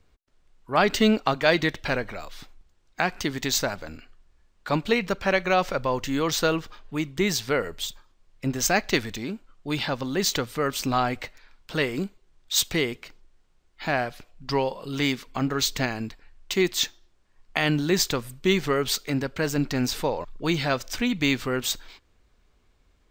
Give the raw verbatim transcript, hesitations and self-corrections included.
Writing a guided paragraph. Activity seven. Complete the paragraph about yourself with these verbs. In this activity, we have a list of verbs like play, speak, have, draw, live, understand, teach, and list of be verbs in the present tense form. We have three be verbs.